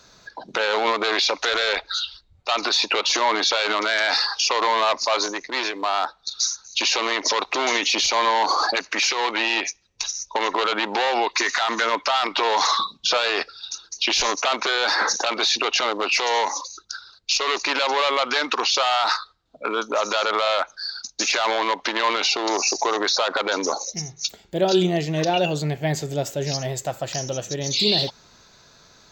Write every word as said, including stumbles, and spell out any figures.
Beh, uno deve sapere tante situazioni, sai, non è solo una fase di crisi, ma ci sono infortuni, ci sono episodi come quella di Bovo che cambiano tanto, sai, ci sono tante, tante situazioni, perciò solo chi lavora là dentro sa a dare la, diciamo, un'opinione su, su quello che sta accadendo. Mm. Però in linea generale cosa ne pensa della stagione che sta facendo la Fiorentina?